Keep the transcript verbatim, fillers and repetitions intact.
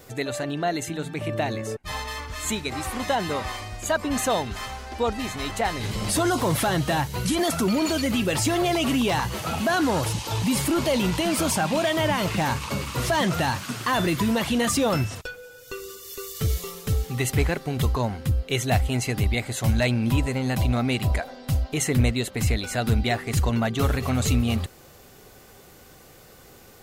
de los animales y los vegetales. Sigue disfrutando Zapping Zone por Disney Channel. Solo con Fanta llenas tu mundo de diversión y alegría. ¡Vamos! Disfruta el intenso sabor a naranja. Fanta, abre tu imaginación. Despegar punto com es la agencia de viajes online líder en Latinoamérica. Es el medio especializado en viajes con mayor reconocimiento.